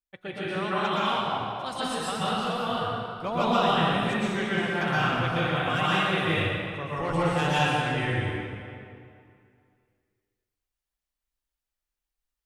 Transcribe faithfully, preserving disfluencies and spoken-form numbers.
Quick to Jerome dot com. Plus, this is tons of fun. Go online and visit your account and click on Find a Bid for courses that have